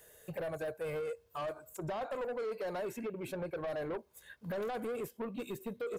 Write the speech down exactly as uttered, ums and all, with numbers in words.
कराना चाहते हैं और ज्यादातर लोगों को ये कहना है, इसीलिए एडमिशन नहीं करवा रहे हैं लोग। गंगा देवी स्कूल की स्थिति तो